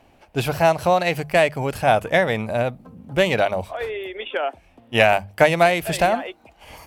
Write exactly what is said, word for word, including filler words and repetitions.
Dus we gaan gewoon even kijken hoe het gaat. Erwin, uh, ben je daar nog? Hoi, Misha. Ja, kan je mij verstaan? Hey, ja, ik...